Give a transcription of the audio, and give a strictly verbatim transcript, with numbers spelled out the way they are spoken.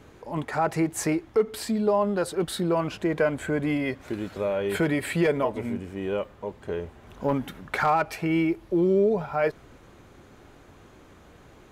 Und K T C Y, das Y steht dann für die, für die, drei, für die vier Nocken. Für die vier, ja, okay. Und K T O heißt